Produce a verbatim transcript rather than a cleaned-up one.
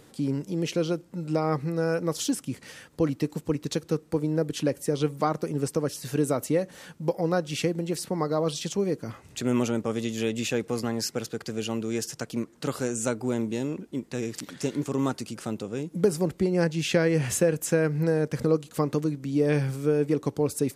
I myślę, że dla nas wszystkich polityków, polityczek to powinna być lekcja, że warto inwestować w cyfryzację, bo ona dzisiaj będzie wspomagała życie człowieka. Czy my możemy powiedzieć, że dzisiaj Poznań z perspektywy rządu jest takim trochę zagłębiem tej, tej informatyki kwantowej? Bez wątpienia dzisiaj serce technologii kwantowych bije w Wielkopolsce i w